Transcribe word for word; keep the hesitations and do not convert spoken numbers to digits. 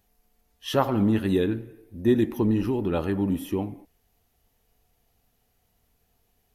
Charles Myriel, dès les premiers jours de la Révolution,